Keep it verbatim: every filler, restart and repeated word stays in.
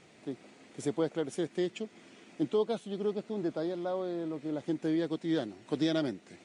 que, que se pueda esclarecer este hecho. En todo caso, yo creo que esto es un detalle al lado de lo que la gente vivía cotidiano, cotidianamente.